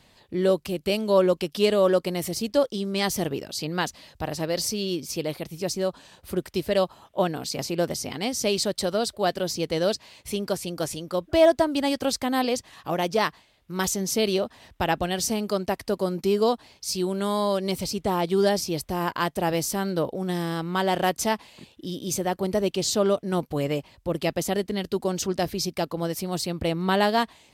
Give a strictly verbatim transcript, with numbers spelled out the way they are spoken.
lo que tengo, lo que quiero, lo que necesito y me ha servido, sin más, para saber si, si el ejercicio ha sido fructífero o no, si así lo desean, ¿eh? seis ocho dos, cuatro siete dos, cinco cinco cinco. Pero también hay otros canales, ahora ya más en serio, para ponerse en contacto contigo si uno necesita ayuda, si está atravesando una mala racha y, y se da cuenta de que solo no puede. Porque a pesar de tener tu consulta física, como decimos siempre, en Málaga,